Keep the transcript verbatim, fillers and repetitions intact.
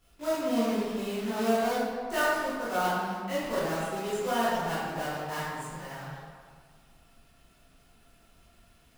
When morning came, however, doubts were forgotten, and Pornowski was glad to have begun the practice now.